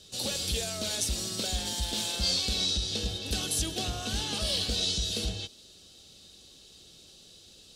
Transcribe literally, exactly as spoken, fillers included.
Whip your ass mad. Don't you want